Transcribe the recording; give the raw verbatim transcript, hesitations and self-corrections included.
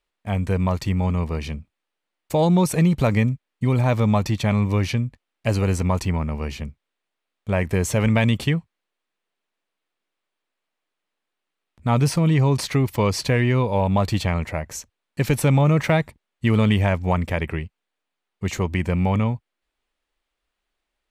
and the multi-mono version. For almost any plugin, you will have a multi-channel version as well as a multi-mono version, like the seven band E Q. Now this only holds true for stereo or multi-channel tracks. If it's a mono track, you will only have one category, which will be the mono.